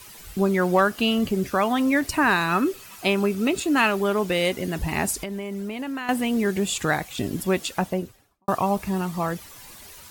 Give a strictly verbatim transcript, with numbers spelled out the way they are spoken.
when you're working, controlling your time. And we've mentioned that a little bit in the past. And then minimizing your distractions, which I think are all kind of hard.